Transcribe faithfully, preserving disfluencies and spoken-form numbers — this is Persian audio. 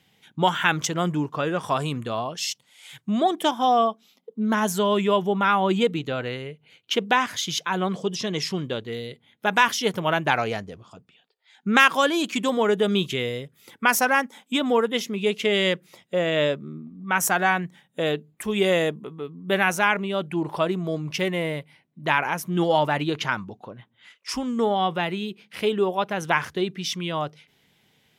ما همچنان دورکاری رو خواهیم داشت، منتها مزایا و معایبی داره که بخشیش الان خودش نشون داده و بخشی احتمالاً در آینده بخواد بیاد. مقاله یکی دو مورد میگه، مثلا یه موردش میگه که مثلا توی به نظر میاد دورکاری ممکنه در اصل نوآوری رو کم بکنه، چون نوآوری خیلی اوقات از وقتایی پیش میاد